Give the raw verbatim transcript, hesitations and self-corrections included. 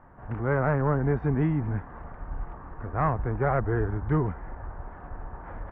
I'm glad I ain't running this in the evening, because I don't think I'll be able to do it.